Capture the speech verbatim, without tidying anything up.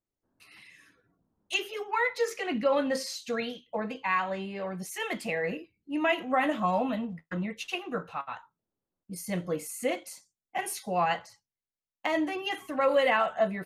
If you weren't just going to go in the street or the alley or the cemetery, you might run home and go in your chamber pot. You simply sit and squat, and then you throw it out of your